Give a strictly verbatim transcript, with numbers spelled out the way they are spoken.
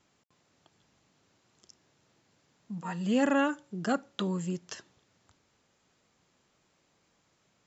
валера готовит